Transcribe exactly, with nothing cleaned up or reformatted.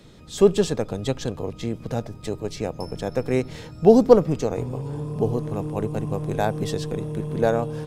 सूर्य सहित कंजक्शन करुच्ची बुधादित्य योग अच्छी आप जातक बहुत भल फ्यूचर रही बहुत भल पढ़ी पार पिला विशेषकर पिलार